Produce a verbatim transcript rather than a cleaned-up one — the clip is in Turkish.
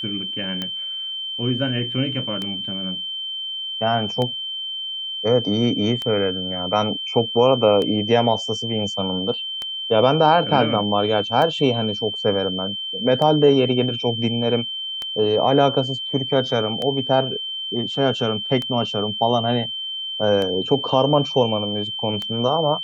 tırlık yani. O yüzden elektronik yapardım muhtemelen. Yani çok, evet, iyi iyi söyledin ya. Ben çok bu arada E D M hastası bir insanımdır. Ya ben de her Öyle mi? telden var gerçi. Her şeyi hani çok severim ben. Metal de yeri gelir çok dinlerim. Ee, alakasız türkü açarım. O biter e, şey açarım, tekno açarım falan hani. Ee, çok karman çormanın müzik konusunda ama